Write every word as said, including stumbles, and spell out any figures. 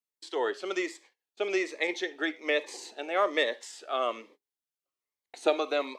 stories, some of these some of these ancient Greek myths, and they are myths. Um, some of them